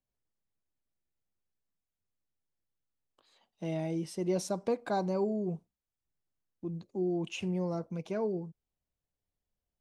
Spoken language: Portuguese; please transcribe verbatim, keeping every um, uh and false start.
É, aí seria sapecar, né? O, o, o timinho lá, como é que é? O,